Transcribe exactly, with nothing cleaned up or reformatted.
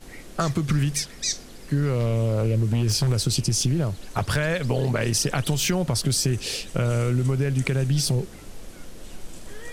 un peu plus vite que euh, la mobilisation de la société civile. Après, bon, bah, c'est attention parce que c'est euh, le modèle du cannabis. On,